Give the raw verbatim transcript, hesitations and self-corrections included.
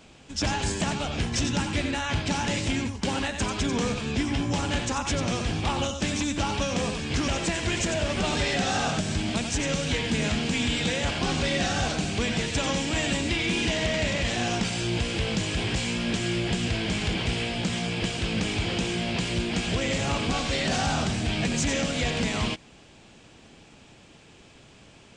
She's like a narcotic. You wanna talk to her, you wanna torture her. All the things you thought for her. Cool her temperature, pump it up until you can feel it. Pump it up when you don't really need it. Well, pump it up until you can.